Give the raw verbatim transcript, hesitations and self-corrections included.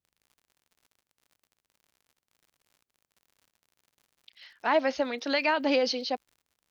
Ai, vai ser muito legal, daí a gente já